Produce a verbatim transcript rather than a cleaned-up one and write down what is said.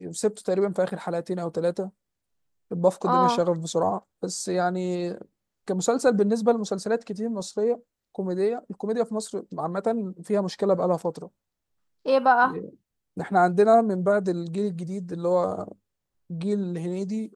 سبته تقريبا في اخر حلقتين او ثلاثه، بفقد ان اه الشغف بسرعه. بس يعني كمسلسل، بالنسبه لمسلسلات كتير مصريه كوميديه، الكوميديا في مصر عامه فيها مشكله بقالها فتره. ايه بقى؟ احنا عندنا من بعد الجيل الجديد اللي هو جيل هنيدي